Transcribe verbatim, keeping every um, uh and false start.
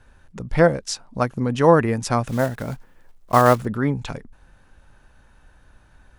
The parrots, like the majority in South America, are of the green type.